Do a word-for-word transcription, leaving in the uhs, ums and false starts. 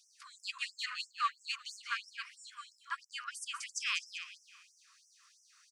Nhiều nhiều nhiều nhiều nhiều nhiều nhiều nhiều nhiều nhiều nhiều nhiều